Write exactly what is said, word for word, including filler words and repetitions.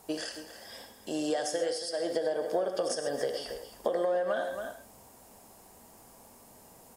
y hacer eso, salir del aeropuerto al cementerio. Por lo demás,